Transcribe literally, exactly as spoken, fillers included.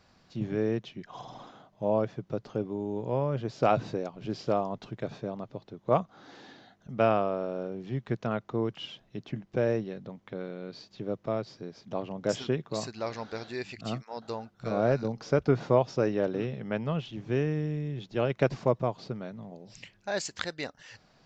Tu y vas, tu... Oh, il fait pas très beau. Oh, j'ai ça à faire. J'ai ça, un truc à faire, n'importe quoi. Bah, euh, vu que tu as un coach et tu le payes, donc euh, si tu vas pas, c'est c'est de l'argent C'est gâché, quoi. c'est de l'argent perdu, Hein? effectivement. Donc, euh, Ouais, donc ça te force à y aller. Et maintenant, j'y vais, je dirais, quatre fois par semaine, en gros. ah, c'est très bien.